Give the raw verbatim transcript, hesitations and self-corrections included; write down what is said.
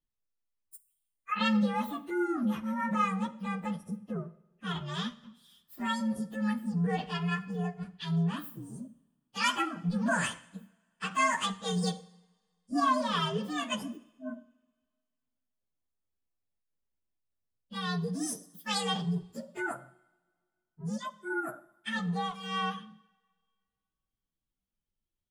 Orang dewasa tuh nggak lama banget nonton itu, karena selain itu menghibur karena film animasi, kalau dibuat atau affiliate, ya ya lu nonton itu. Nah jadi spoiler dikit tuh, dia tuh ada